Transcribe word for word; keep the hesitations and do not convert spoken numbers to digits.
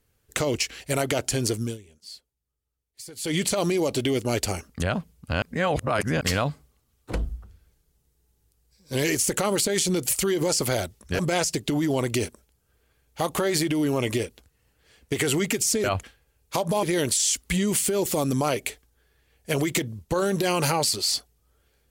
coach, and I've got tens of millions. He said, so you tell me what to do with my time. Yeah. Uh, yeah, right. Yeah, you know. And it's the conversation that the three of us have had. Yep. How bombastic do we want to get? How crazy do we want to get? Because we could sit, yeah. how about here and spew filth on the mic, and we could burn down houses.